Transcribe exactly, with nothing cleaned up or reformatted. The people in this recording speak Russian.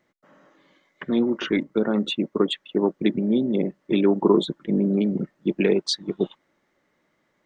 Наилучшей гарантией против его применения или угрозы применения является его